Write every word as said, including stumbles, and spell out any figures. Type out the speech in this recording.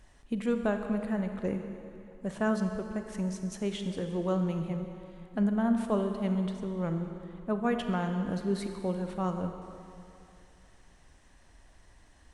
He drew back mechanically, a thousand perplexing sensations overwhelming him, and the man followed him into the room, a white man, as Lucy called her father.